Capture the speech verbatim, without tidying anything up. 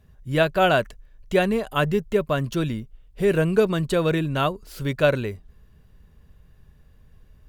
या काळात त्याने आदित्य पांचोली हे रंगमंचावरील नाव स्वीकारले.